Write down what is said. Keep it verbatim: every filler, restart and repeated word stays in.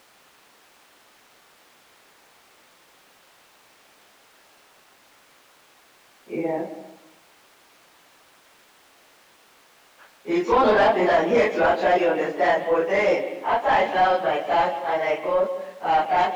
Yeah. It's one of that things I'm here to actually understand. But then, after I found my task and I got uh, task